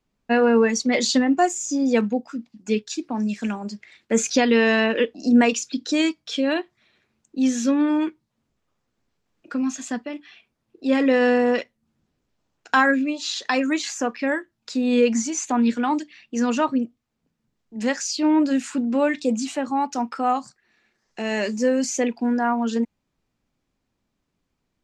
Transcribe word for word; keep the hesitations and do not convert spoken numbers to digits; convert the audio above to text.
Ouais, ouais, ouais. Mais je sais même pas s'il y a beaucoup d'équipes en Irlande. Parce qu'il y a le. Il m'a expliqué que ils ont. Comment ça s'appelle? Il y a le Irish, Irish Soccer qui existe en Irlande. Ils ont genre une version de football qui est différente encore euh, de celle qu'on a en général.